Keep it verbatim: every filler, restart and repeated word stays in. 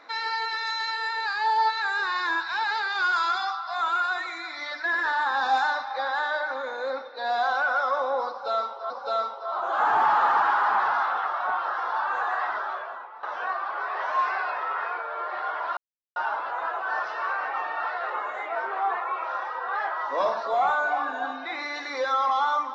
وصل